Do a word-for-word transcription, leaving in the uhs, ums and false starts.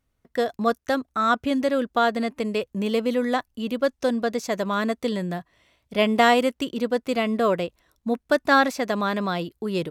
ക്ക് മൊത്തം ആഭ്യന്തര ഉൽപ്പാദനത്തിന്റെ നിലവിലുള്ള ഇരുപത്തൊൻപത് ശതമാനത്തിൽ നിന്ന് രണ്ടായിരത്തിഇരുപത്തിരണ്ടോടെ മുപ്പത്താറ് ശതമാനമായി ഉയരും.